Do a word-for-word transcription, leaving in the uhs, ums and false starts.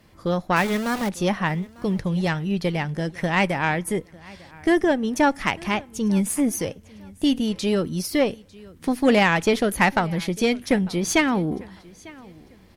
和华人妈妈洁涵共同养育着两个可爱的儿子，哥哥名叫凯凯，今年四岁，弟弟只有一岁。夫妇俩接受采访的时间正值下午。